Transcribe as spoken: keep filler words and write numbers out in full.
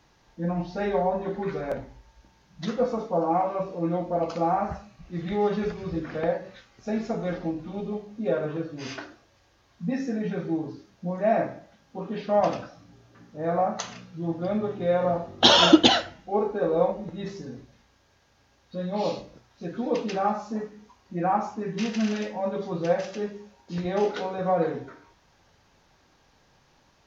e não sei onde o puseram. Dito essas palavras, olhou para trás e viu a Jesus em pé, sem saber contudo que era Jesus. Disse-lhe Jesus: mulher, por que choras? Ela, julgando que era hortelão, disse-lhe: Senhor, se tu o tiraste, tiraste, diz-me onde o puseste, e eu o levarei.